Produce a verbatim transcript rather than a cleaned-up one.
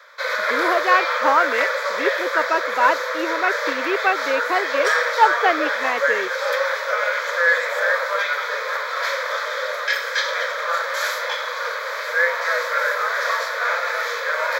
दू हजार छओ मे विश्व कपक बाद ई हमर टीवी पर देखल गेल सबसँ नीक मैच अछि।